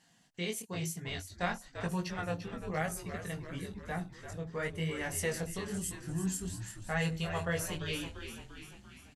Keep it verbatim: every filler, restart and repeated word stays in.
ter esse conhecimento, tá? Então, eu vou te mandar tudo por lá, fica tranquilo, tá? Você vai ter acesso a todos os cursos, tá? Eu tenho uma parceria aí